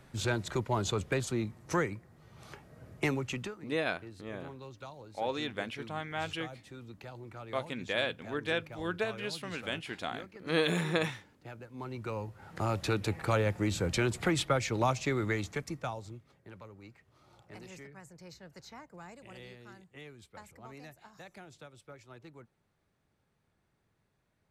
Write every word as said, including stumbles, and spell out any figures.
cents coupon, so it's basically free. And what you're doing yeah, is yeah. one of those dollars. All the Adventure Time magic, fucking dead. We're dead. We're dead just from Adventure Time. To have that money go uh, to, to cardiac research, and it's pretty special. Last year we raised fifty thousand in about a week. And, and here's year, the presentation of the check, right? At one of the UConn it was special. I mean, that, oh. that kind of stuff is special. I think what.